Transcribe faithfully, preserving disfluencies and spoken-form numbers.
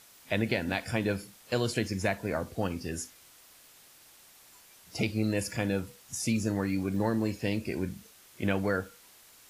And again, that kind of illustrates exactly our point, is taking this kind of season where you would normally think it would, you know, where